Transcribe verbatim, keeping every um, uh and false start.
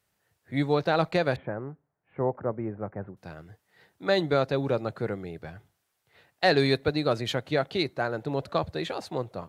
Hű voltál a kevesen, sokra bízlak ezután. Menj be a te uradnak örömébe. Előjött pedig az is, aki a két talentumot kapta, és azt mondta,